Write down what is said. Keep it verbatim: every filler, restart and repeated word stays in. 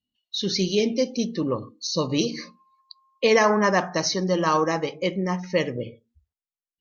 Su siguiente título, So Big, era una adaptación de la obra de Edna Ferber.